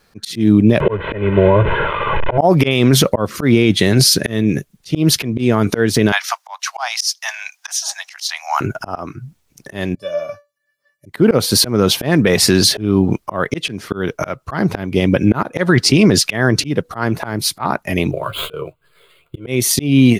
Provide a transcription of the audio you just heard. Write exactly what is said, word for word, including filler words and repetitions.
to networks anymore. All games are free agents, and teams can be on Thursday Night Football twice. And this is an interesting one. Um, and, uh, and kudos to some of those fan bases who are itching for a primetime game, but not every team is guaranteed a primetime spot anymore. So you may see